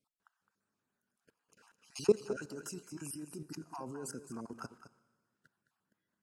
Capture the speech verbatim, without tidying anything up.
Jet ve Yatı yüz yedi bin avroya satın aldı.